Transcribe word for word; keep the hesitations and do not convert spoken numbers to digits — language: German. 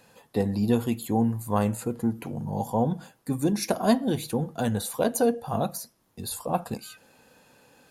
Der Leader-Region Weinviertel-Donauraum gewünschte Einrichtung eines Freizeitparks ist fraglich.